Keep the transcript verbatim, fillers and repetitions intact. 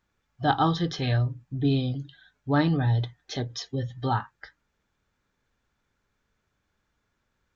The outer tail being wine red tipped with black.